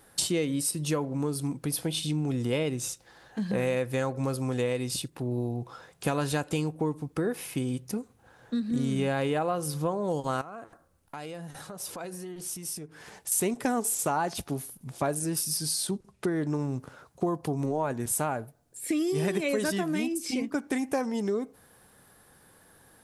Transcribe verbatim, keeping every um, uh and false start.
isso de algumas, principalmente de mulheres, uhum. é, vem algumas mulheres, tipo, que elas já têm o corpo perfeito, uhum. e aí elas vão lá, aí elas fazem exercício sem cansar, tipo, faz exercício super num corpo mole, sabe? Sim, e aí depois exatamente. de vinte e cinco, trinta minutos,